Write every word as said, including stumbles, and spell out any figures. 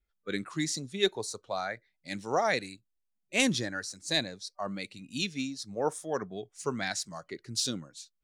but increasing vehicle supply and variety and generous incentives are making E Vs more affordable for mass market consumers.